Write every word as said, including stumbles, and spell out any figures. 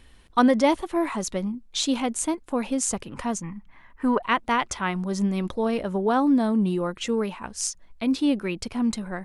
On the death of her husband, she had sent for his second cousin, who at that time was in the employ of a well-known New York jewelry house, and he agreed to come to her.